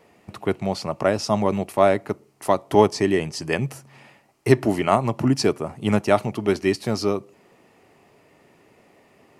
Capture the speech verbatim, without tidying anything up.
което може да се направи, само едно това е, като това, този целият инцидент е по вина на полицията и на тяхното бездействие за